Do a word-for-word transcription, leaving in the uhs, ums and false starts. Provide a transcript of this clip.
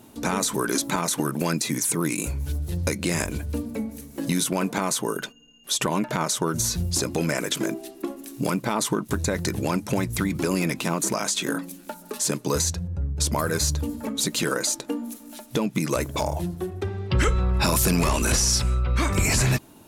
Password is password one two three. Again, use one Password. Strong passwords, simple management. one Password protected one point three billion accounts last year. Simplest, smartest, securest. Don't be like Paul. Health and wellness, isn't it?